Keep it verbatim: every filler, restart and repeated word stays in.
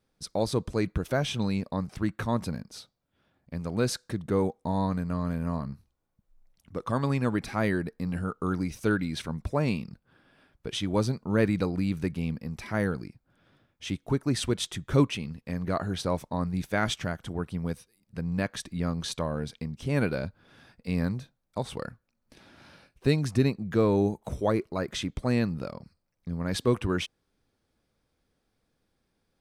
He's also played professionally on three continents. And the list could go on and on and on. But Carmelina retired in her early thirties from playing, but she wasn't ready to leave the game entirely. She quickly switched to coaching and got herself on the fast track to working with the next young stars in Canada and elsewhere. Things didn't go quite like she planned, though. And when I spoke to her, she